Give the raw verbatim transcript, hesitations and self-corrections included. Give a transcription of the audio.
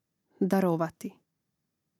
darovati.